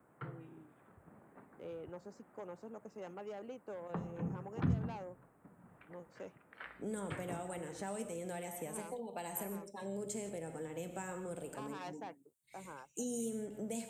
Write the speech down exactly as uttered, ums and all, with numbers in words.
Eh, no sé si conoces lo que se llama diablito, eh, jamón endiablado, no sé. No, pero bueno, ya voy teniendo varias ideas. Es como para hacer un sándwich, pero con la arepa, muy rico. Ajá, exacto. Ajá. Y después